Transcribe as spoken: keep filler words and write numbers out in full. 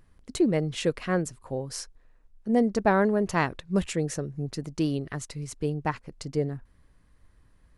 The two men shook hands, of course, and then De Baron went out, muttering something to the Dean as to his being back at to dinner.